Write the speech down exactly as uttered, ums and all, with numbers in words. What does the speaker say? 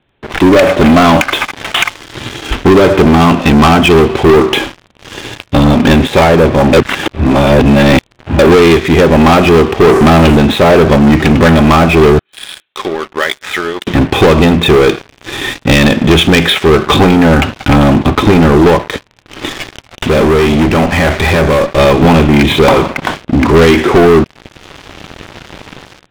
we like to mount, we like to mount a modular port um, inside of them. Uh, and they, that way, if you have a modular port mounted inside of them, you can bring a modular cord right through and plug into it, and it just makes for a cleaner, um, a cleaner look. That way, you don't have to have a, a one of these uh, gray cords